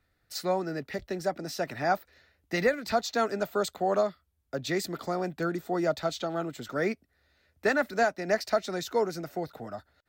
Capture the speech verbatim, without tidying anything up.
slow, and then they'd pick things up in the second half. They did have a touchdown in the first quarter, a Jason McClellan thirty-four-yard touchdown run, which was great. Then after that, their next touchdown they scored was in the fourth quarter.